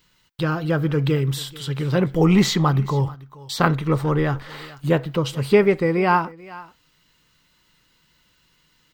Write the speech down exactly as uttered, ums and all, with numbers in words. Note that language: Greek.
για, για video games το Sekiro. Θα είναι πολύ σημαντικό σαν κυκλοφορία, γιατί το στοχεύει η εταιρεία